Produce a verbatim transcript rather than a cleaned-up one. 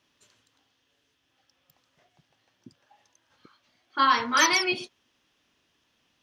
Hi, my name is